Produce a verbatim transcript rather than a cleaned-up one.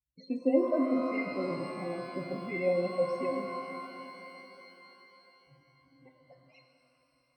sesenta por ciento de los mexicanos que prefirieron esta opción.